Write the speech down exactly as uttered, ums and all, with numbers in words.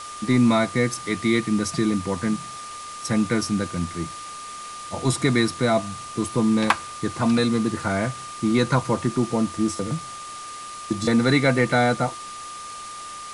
Nineteen markets, अठासी industrial important centres in the country. और उसके बेस पे आप दोस्तों हमने ये थंबनेल में भी दिखाया है कि ये था बयालीस पॉइंट तीन सात। जनवरी का डेटा आया था